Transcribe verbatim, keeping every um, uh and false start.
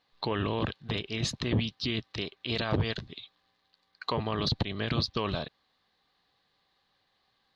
Color de este billete era verde, como los primeros dólares.